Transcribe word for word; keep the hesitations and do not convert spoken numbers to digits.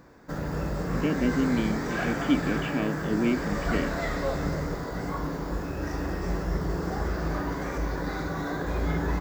That doesn't mean you should keep your child away from play.